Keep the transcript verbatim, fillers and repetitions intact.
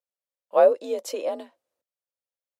Røvirriterende.